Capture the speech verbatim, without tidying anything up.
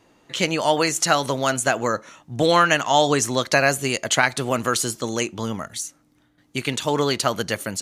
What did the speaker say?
Can you always tell the ones that were born and always looked at as the attractive one versus the late bloomers? You can totally tell the difference.